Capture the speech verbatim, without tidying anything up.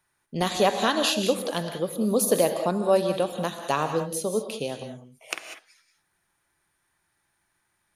Nach japanischen Luftangriffen musste der Konvoi jedoch nach Darwin zurückkehren.